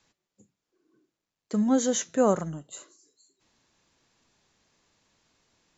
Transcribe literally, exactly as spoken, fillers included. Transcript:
ты можешь пернуть